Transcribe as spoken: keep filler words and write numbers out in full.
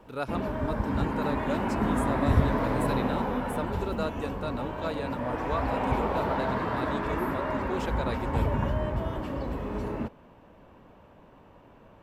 ರಹಮ್ ಮತ್ತು ನಂತರ ಗಂಜ್-ಇ-ಸವಾಯಿ ಎಂಬ ಹೆಸರಿನ ಸಮುದ್ರದಾದ್ಯಂತ ನೌಕಾಯಾನ ಮಾಡುವ ಅತಿದೊಡ್ಡ ಹಡಗಿನ ಮಾಲೀಕರು ಮತ್ತು ಪೋಷಕರಾಗಿದ್ದರು.